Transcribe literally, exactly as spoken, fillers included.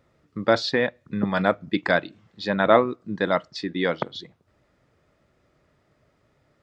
Va ser nomenat vicari general de l'arxidiòcesi.